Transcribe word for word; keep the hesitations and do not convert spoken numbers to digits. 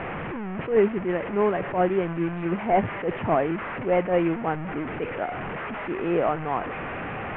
So if you like know like poly and uni, you have the choice whether you want to take a C C A or not.